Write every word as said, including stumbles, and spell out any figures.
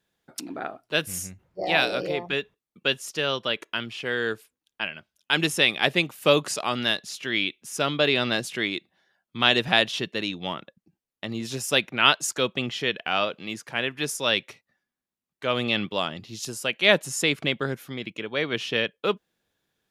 about. That's mm-hmm. yeah, yeah, okay, yeah. but but still, like, I'm sure, I don't know. I'm just saying, I think folks on that street, somebody on that street might have had shit that he wanted. And he's just, like, not scoping shit out, and he's kind of just, like, going in blind. He's just like, yeah, it's a safe neighborhood for me to get away with shit. Oop.